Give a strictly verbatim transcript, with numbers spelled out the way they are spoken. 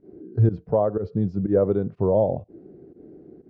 his progress needs to be evident for all.